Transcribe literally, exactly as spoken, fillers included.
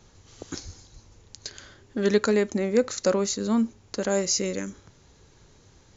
великолепный век второй сезон вторая серия